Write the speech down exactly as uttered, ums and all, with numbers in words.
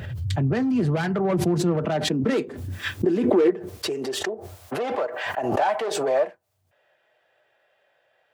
And when these van der Waals forces of attraction break, the liquid changes to vapor. And that is where